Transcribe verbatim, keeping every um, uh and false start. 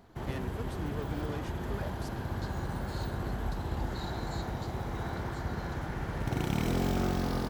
and virtually organization collapsed.